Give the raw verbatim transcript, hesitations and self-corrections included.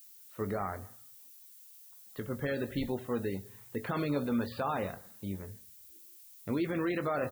for God, to prepare the people for the, the coming of the Messiah even. And we even read about a